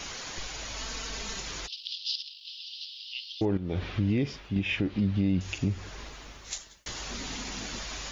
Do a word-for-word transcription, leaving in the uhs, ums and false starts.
Больно. Есть еще идейки?